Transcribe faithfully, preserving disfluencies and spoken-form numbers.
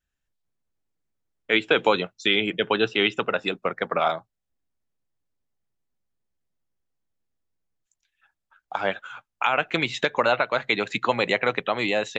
He visto de pollo, sí, de pollo sí he visto, pero así el peor que he probado. A ver, ahora que me hiciste acordar otra cosa que yo sí comería, creo que toda mi vida es